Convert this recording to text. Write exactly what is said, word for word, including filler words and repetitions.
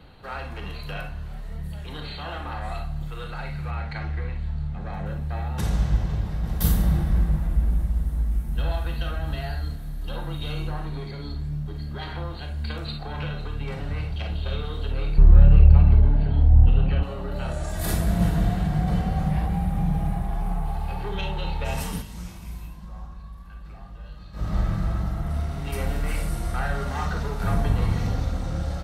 Prime Minister in a solemn hour for the life of our country, of our empire. No officer or man, no brigade or division which grapples at close quarters with the enemy can fail to make a worthy contribution to the general result. A tremendous battle. The enemy, by a remarkable combination